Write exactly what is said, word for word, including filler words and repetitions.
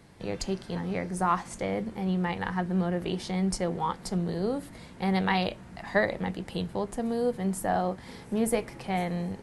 You're taking, you know, you're exhausted and you might not have the motivation to want to move, and it might hurt, it might be painful to move, and so music can